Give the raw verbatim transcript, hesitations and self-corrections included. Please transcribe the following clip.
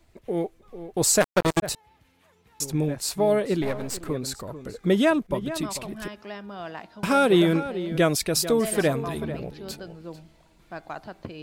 och, och, och sätta betyg motsvarar elevens kunskaper med hjälp av betygskriterier. Det här är ju en ganska stor förändring mot